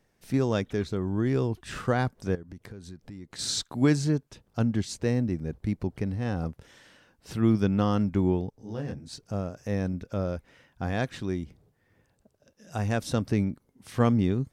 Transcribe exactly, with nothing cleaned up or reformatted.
feel like there's a real trap there because of the exquisite understanding that people can have through the non-dual lens. Uh, and uh, I actually, I have something from you